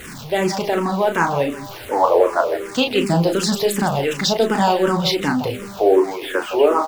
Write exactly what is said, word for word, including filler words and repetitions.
Guys, que tal? Moi boa tarde. Hola, boa tarde. Que implican todos estes traballos que se atopará agora o visitante? Pois a súa